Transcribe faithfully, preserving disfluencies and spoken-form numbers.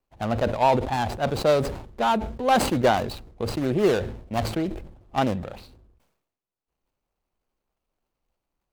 and look at all the past episodes. God bless you guys. We'll see you here next week on Inverse.